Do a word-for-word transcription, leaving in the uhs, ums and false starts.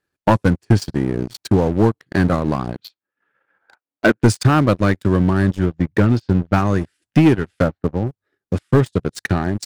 authenticity is to our work and our lives. At this time, I'd like to remind you of the Gunnison Valley Theater Festival, the first of its kind,